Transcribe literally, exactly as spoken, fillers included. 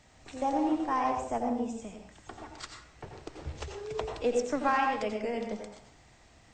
seventy-five seventy-six. It's provided a good